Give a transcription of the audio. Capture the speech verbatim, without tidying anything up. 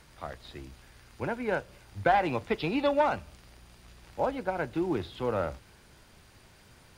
Part C. Whenever you're batting or pitching, either one, all you gotta do is sort of